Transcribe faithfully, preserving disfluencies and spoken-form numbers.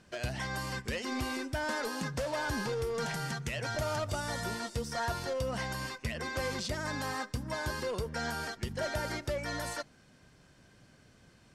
Vem me dar o teu amor, quero provar do teu sabor, quero beijar na tua boca, me entregar de bem nessa